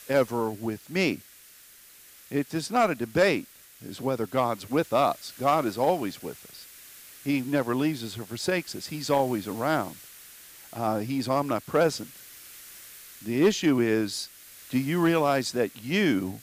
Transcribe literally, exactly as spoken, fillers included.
ever with me. It is not a debate is whether God's with us. God is always with us. He never leaves us or forsakes us. He's always around. Uh, he's omnipresent. The issue is, do you realize that you